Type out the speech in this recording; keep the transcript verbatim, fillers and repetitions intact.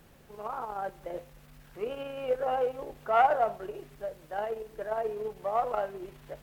mlade, sviraju karablice, da igraju balavice.